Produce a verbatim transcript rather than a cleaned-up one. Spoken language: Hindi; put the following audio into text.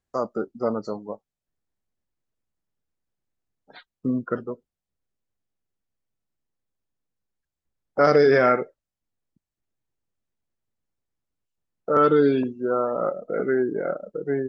साथ जाना चाहूंगा। हम्म, कर दो। अरे यार। अरे यार। अरे यार। अरे